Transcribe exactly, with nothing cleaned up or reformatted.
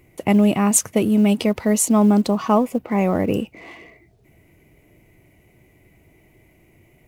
And we ask that you make your personal mental health a priority.